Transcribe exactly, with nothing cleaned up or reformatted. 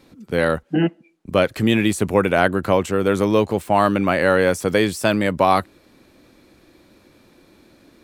there. Mm-hmm. But community-supported agriculture. There's a local farm in my area, so they send me a box